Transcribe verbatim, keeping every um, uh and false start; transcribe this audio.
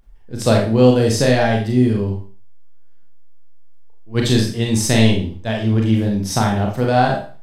It's like, will they say I do? Which is insane that you would even sign up for that.